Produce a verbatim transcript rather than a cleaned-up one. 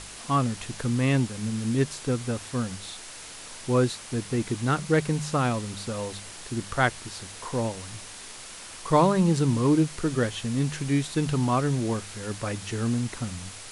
honor to command them in the midst of the furnace, was that they could not reconcile themselves to the practice of crawling. Crawling is a mode of progression introduced into modern warfare by German cunning.